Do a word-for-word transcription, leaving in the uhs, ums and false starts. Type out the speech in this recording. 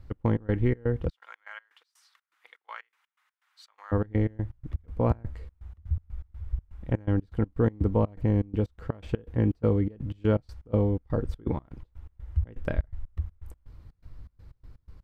a point right here, doesn't really matter, just make it white. Somewhere over here, make it black. And then we're just going to bring the black in, just crush it until we get just the parts we want. Right there.